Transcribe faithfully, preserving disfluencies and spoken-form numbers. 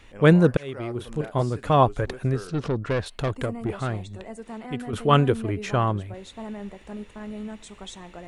When the baby was put on the carpet and its little dress tucked up behind, it was wonderfully charming.